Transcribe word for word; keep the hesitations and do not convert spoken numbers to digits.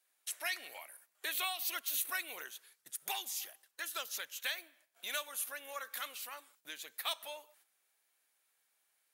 spring water. There's all sorts of spring waters. It's bullshit. There's no such thing. You know where spring water comes from? There's a couple